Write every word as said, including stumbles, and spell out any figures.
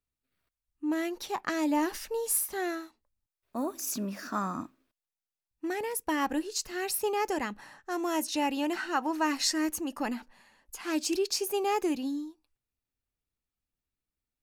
من که علف نیستم. عذر میخوام. من از ببرا هیچ ترسی ندارم، اما از جریان هوا وحشت میکنم. تجری چیزی ندارین؟